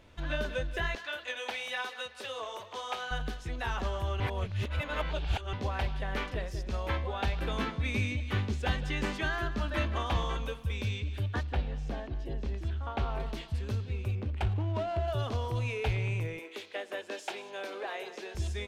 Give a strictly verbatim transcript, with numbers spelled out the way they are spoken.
The title and we have the tool. Sing that whole note. Why can't test no boy compete? Sanchez trample them on the feet. I tell you Sanchez is hard to beat. Whoa, yeah. Cause as a singer rises, sing.